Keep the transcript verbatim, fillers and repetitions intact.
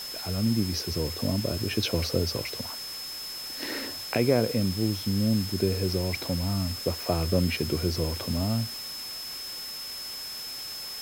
الان این دویست هزار تومان باید بشه چهارصد هزار تومان. اگر امروز نون بوده هزار تومان و فردا میشه دو هزار تومان،